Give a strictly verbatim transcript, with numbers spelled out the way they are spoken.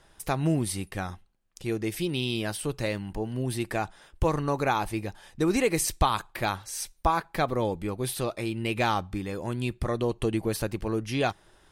sta musica che io definii a suo tempo musica pornografica. Devo dire che spacca, spacca proprio, questo è innegabile. Ogni prodotto di questa tipologia